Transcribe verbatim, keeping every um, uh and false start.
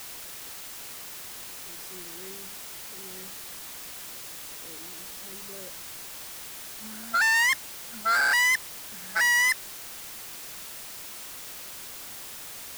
You see the reeds in there. And I'll tell you what.